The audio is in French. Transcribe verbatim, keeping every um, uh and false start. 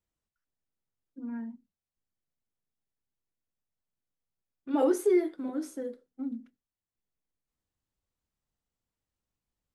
Ouais. Moi aussi, moi aussi. Mm.